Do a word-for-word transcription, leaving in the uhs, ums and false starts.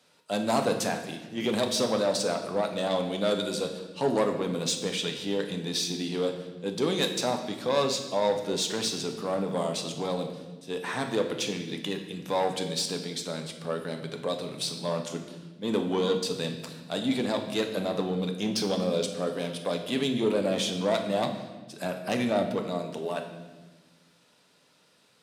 Another Taffy. You can help someone else out right now, and we know that there's a whole lot of women, especially here in this city, who are, are doing it tough because of the stresses of coronavirus as well, and to have the opportunity to get involved in this Stepping Stones program with the Brotherhood of Saint Lawrence would mean the world to them. Uh, you can help get another woman into one of those programs by giving your donation right now at eighty-nine point nine The Light.